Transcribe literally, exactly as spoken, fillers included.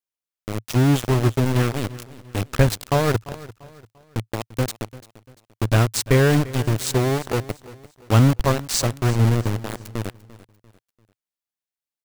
The Jews were within their reach. They pressed hard upon it, without sparing either soul or one part suffering another.